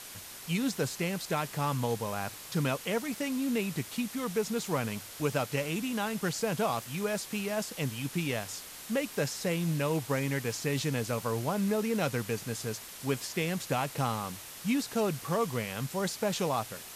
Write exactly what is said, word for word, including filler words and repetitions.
Use the Stamps dot com mobile app to mail everything you need to keep your business running with up to eighty-nine percent off U S P S and U P S. Make the same no-brainer decision as over one million other businesses with Stamps dot com. Use code PROGRAM for a special offer.